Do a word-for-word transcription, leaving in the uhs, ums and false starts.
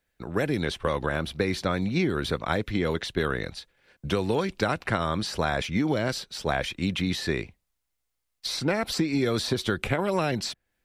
readiness programs based on years of I P O experience. Deloitte.com slash US slash EGC. Snap C E O sister Caroline